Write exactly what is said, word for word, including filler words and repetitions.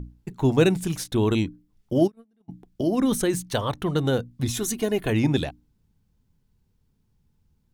Kumaran silks സ്റ്റോറിൽ ഓരോന്നിനും ഓരോ സൈസ് ചാർട്ട് ഉണ്ടെന്ന് വിശ്വസിക്കാനേ കഴിയുന്നില്ല!